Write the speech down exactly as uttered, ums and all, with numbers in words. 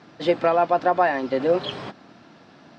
A gente pra lá pra trabalhar, entendeu?